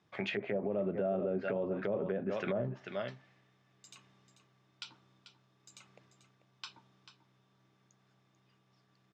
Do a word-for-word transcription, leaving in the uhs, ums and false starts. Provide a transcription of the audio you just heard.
and check out what other data those guys have got about this domain. This domain.